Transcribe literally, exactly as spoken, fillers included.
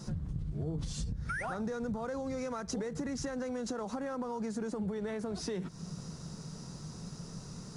오씨. 남대현은 벌의 공격에 마치 매트릭스의 한 장면처럼 화려한 방어 기술을 선보이는 혜성씨.